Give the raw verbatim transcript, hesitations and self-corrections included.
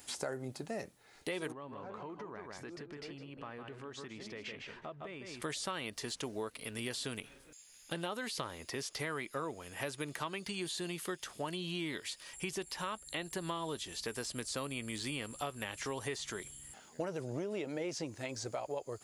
starving to death. David Romo co-directs the Tipitini Biodiversity Station, a base for scientists to work in the Yasuni. Another scientist, Terry Irwin, has been coming to Yasuni for twenty years. He's a top entomologist at the Smithsonian Museum of Natural History. One of the really amazing things about what we're